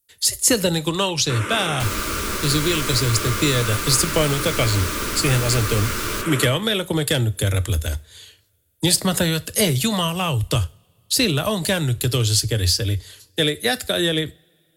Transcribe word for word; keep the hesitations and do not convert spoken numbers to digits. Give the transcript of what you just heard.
Sitten sieltä niin kuin nousee pää ja se vilkaisee sitä tiedä. Ja sitten se painuu takaisin siihen asentoon, mikä on meillä, kun me kännykkää räplätään. Ja sitten mä tajuin, että ei jumalauta, sillä on kännykkä toisessa kädessä. Eli, eli jätkä ajeli